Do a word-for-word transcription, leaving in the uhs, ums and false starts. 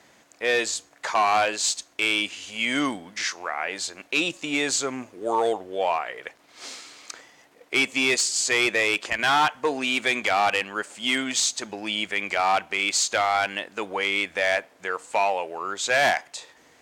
has caused a huge rise in atheism worldwide. Atheists say they cannot believe in God and refuse to believe in God based on the way that their followers act.